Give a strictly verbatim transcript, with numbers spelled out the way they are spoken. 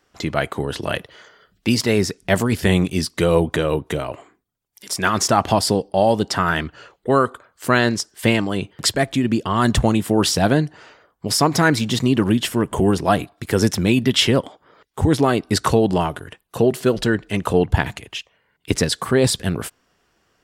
to you by Coors Light. These days, everything is go, go, go. It's nonstop hustle all the time. Work, friends, family expect you to be on twenty-four seven. Well, sometimes you just need to reach for a Coors Light because it's made to chill. Coors Light is cold lagered, cold filtered, and cold packaged. It's as crisp and refreshing